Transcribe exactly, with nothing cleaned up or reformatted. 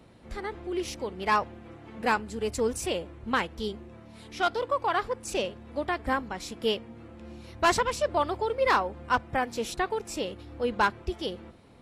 থানার পুলিশ কর্মীরাও। গ্রাম জুড়ে চলছে মাইকিং, সতর্ক করা হচ্ছে গোটা গ্রামবাসীকে। পাশাপাশি বনকর্মীরাও আপ্রাণ চেষ্টা করছে ওই বাঘটিকে